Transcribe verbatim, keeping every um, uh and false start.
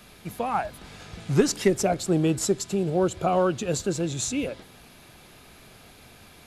five. This kit's actually made sixteen horsepower just as, as you see it.